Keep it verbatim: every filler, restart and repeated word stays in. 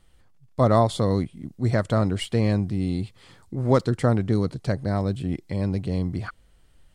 but also we have to understand the what they're trying to do with the technology and the game behind.